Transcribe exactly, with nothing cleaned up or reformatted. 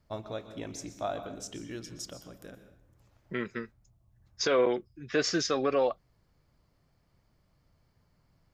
punk like the M C five and the Stooges and stuff like that. Mm-hmm. So this is a little